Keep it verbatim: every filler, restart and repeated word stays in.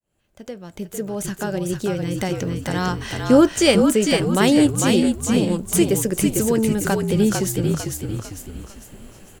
例えば鉄棒逆上がりできるようになりたいと思ったら、幼稚園着いたら毎日もう着いてすぐ鉄棒に向かって練習して練習して練習して